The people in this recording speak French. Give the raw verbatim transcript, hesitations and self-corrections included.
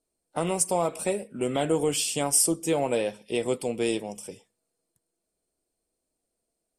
Un instant après, le malheureux chien sautait en l'air et retombait éventré.